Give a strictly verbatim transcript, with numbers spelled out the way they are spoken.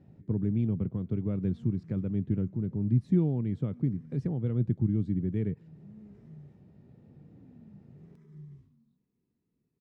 problemino per quanto riguarda il surriscaldamento in alcune condizioni, insomma, quindi siamo veramente curiosi di vedere